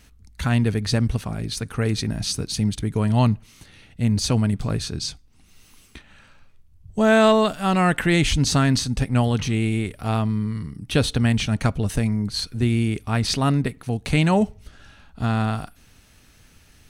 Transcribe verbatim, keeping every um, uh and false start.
kind of exemplifies the craziness that seems to be going on in so many places. Well, on our creation science and technology, um, just to mention a couple of things, the Icelandic volcano, uh,